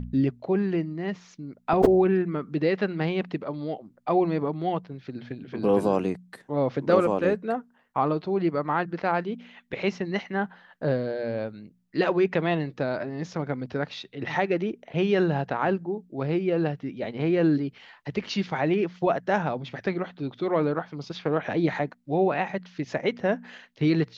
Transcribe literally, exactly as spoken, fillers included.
لكل الناس اول ما بدايه ما هي بتبقى مو... اول ما يبقى مواطن في ال... في ال... في ال... في برافو ال... عليك، اه في الدوله برافو عليك. بتاعتنا، على طول يبقى معاه البتاعه دي، بحيث ان احنا آم، لا وايه كمان، انت انا لسه ما كملتلكش الحاجه دي، هي اللي هتعالجه، وهي اللي هت... يعني هي اللي هتكشف عليه في وقتها، ومش محتاج يروح لدكتور ولا يروح في المستشفى، يروح لاي حاجه وهو قاعد في ساعتها، هي اللي